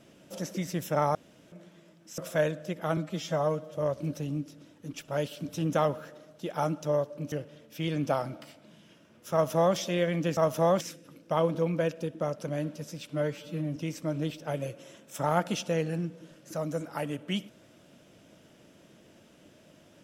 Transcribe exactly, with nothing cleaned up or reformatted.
dass diese Fragen sorgfältig angeschaut worden sind. Entsprechend sind auch die Antworten. Vielen Dank. Frau Vorsteherin des Bau- und Umweltdepartements, ich möchte Ihnen diesmal nicht eine Frage stellen, sondern eine Bitte.